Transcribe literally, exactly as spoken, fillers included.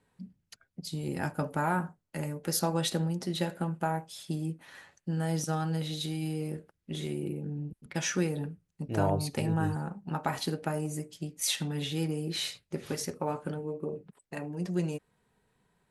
de acampar, é, o pessoal gosta muito de acampar aqui nas zonas de, de cachoeira. Então, Nossa, que tem delícia. uma, uma parte do país aqui que se chama Gerês. Depois você coloca no Google. É muito bonito.